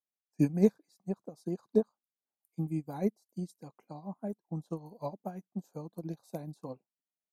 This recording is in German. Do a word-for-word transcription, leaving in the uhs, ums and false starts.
Für mich ist nicht ersichtlich, inwieweit dies der Klarheit unserer Arbeiten förderlich sein soll.